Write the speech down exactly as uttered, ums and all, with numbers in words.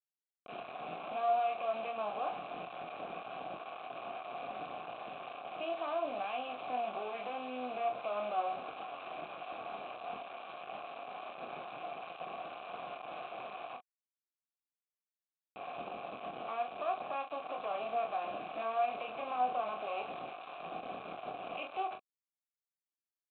Now I turn them over. See how nice and golden they have turned out. Our first batch of kachoris are done. Now I'll take them out on a plate. It took